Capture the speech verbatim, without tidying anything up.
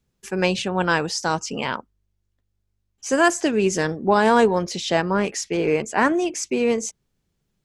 information when I was starting out. So that's the reason why I want to share my experience and the experience